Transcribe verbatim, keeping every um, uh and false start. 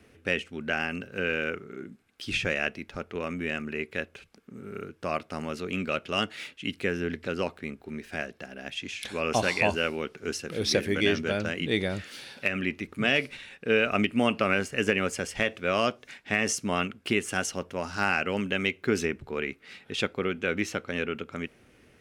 Pest-Budán kisajátítható a műemléket tartalmazó ingatlan, és így kezdődik az akvinkumi feltárás is. Valószínűleg Aha. ezzel volt összefüggésben. összefüggésben. Igen. Említik meg. Amit mondtam, ez ezernyolcszázhetvenhat, Hensman kétszázhatvanhárom, de még középkori. És akkor de visszakanyarodok, amit